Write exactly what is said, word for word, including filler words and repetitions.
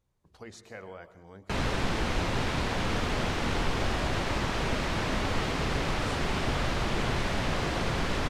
Replace Cadillac and Lincoln.